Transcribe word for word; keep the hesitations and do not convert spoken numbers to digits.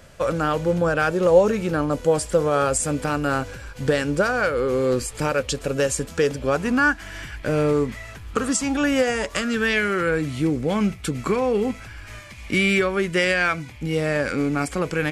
Na albumu je radila originalna postava Santana benda, stara četrdeset pet godina. Prvi singl je Anywhere You Want To Go i ova ideja je nastala pre